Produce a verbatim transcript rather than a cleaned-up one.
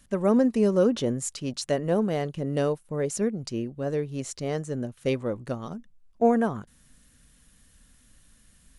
The Roman theologians teach that no man can know for a certainty whether he stands in the favor of God or not.